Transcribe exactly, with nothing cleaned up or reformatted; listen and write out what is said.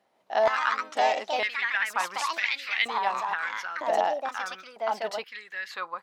Uh, and uh, it gave me advice, my respect for any young parents out there, um, and particularly those who are working